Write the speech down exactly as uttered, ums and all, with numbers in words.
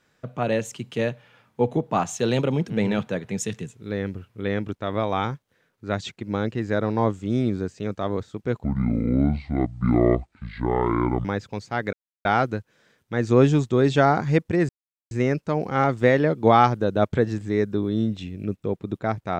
parece que quer ocupar. Você lembra muito bem, né, Uhum. Ortega? Tenho certeza. Lembro, lembro, tava lá. Os Arctic Monkeys eram novinhos, assim, eu tava super curioso. A Björk já era mais consagrada, mas hoje os dois já representam a velha guarda, dá pra dizer, do indie no topo do cartaz.